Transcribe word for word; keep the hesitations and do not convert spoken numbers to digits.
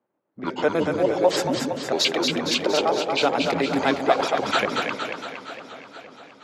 Wir können nur hoffen, dass der Minister dieser Angelegenheit Beachtung schenkt.